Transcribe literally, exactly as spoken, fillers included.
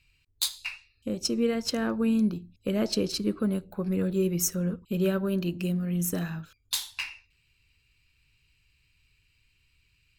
Ekibira kya Bwindi era kye kiriko n'ekkuumiro ly'ebisolo erya Bwindi Game Reserve.